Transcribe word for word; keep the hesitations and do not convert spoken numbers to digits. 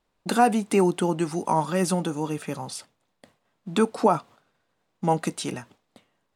graviter autour de vous en raison de vos références. De quoi manque-t-il?